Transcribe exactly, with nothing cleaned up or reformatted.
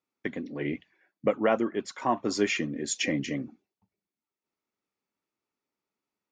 significantly, but rather its composition is changing.